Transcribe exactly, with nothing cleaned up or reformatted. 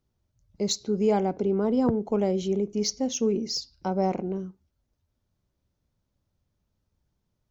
Estudià la primària a un col·legi elitista suís, a Berna.